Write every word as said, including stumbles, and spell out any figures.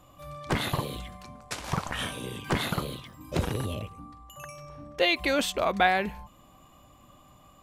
Thank you, Snowman.